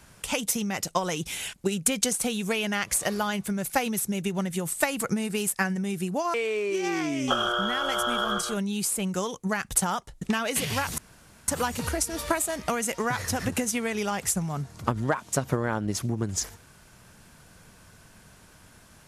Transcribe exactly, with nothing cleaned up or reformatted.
Katie met Ollie. We did just hear you reenact a line from a famous movie, one of your favourite movies, and the movie was... Yay! Now let's move on to your new single, Wrapped Up. Now, is it wrapped up like a Christmas present, or is it wrapped up because you really like someone? I'm wrapped up around this woman's...